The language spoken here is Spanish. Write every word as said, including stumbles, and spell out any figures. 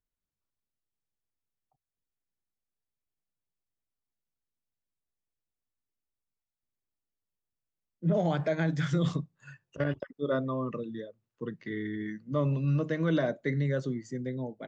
No, a tan alto no. Tan alta altura no, en realidad, porque no, no, no tengo la técnica suficiente como